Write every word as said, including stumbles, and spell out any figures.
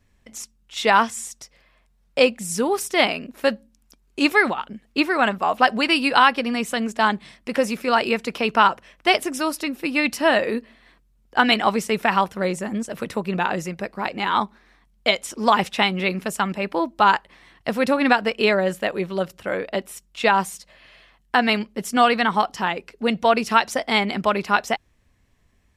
it's just exhausting for everyone, everyone involved. Like, whether you are getting these things done because you feel like you have to keep up, that's exhausting for you too. I mean, obviously for health reasons, if we're talking about Ozempic right now, it's life-changing for some people. But if we're talking about the eras that we've lived through, it's just, I mean, it's not even a hot take. When body types are in and body types are